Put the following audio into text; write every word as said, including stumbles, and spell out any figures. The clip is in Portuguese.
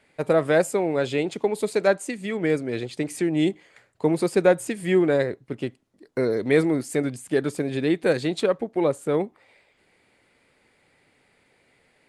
atravessam a gente como sociedade civil mesmo, e a gente tem que se unir como sociedade civil, né? Porque eh, mesmo sendo de esquerda ou sendo de direita, a gente é a população.